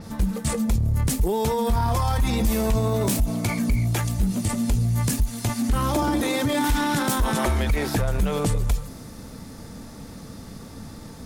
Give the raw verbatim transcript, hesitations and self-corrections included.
Oh, I want you. I want him.